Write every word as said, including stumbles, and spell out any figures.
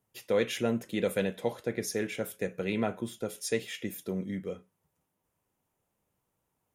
Deutschland geht auf eine Tochtergesellschaft der Bremer Gustav Zech Stiftung über.